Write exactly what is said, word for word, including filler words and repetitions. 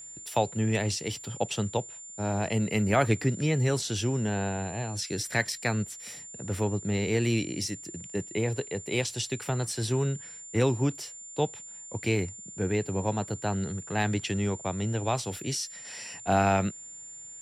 het valt nu, hij is echt op zijn top. Uh, en, en ja, je kunt niet een heel seizoen... Uh, hè, als je straks kan... Bijvoorbeeld met Eli is het het, eerde, het eerste stuk van het seizoen heel goed, top. Oké, okay, we weten waarom het dan een klein beetje nu ook wat minder was of is. Uh,